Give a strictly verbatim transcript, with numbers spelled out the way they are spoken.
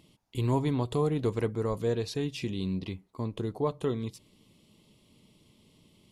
I nuovi motori dovrebbero avere sei cilindri, contro i quattro iniziali.